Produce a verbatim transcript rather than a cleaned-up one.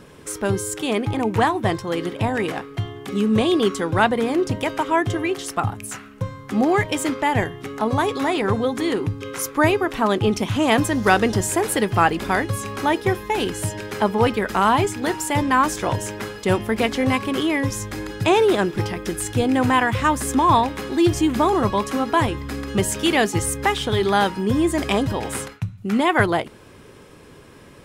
Exposed skin in a well-ventilated area. You may need to rub it in to get the hard-to-reach spots. More isn't better. A light layer will do. Spray repellent into hands and rub into sensitive body parts, like your face. Avoid your eyes, lips, and nostrils. Don't forget your neck and ears. Any unprotected skin, no matter how small, leaves you vulnerable to a bite. Mosquitoes especially love knees and ankles. Never let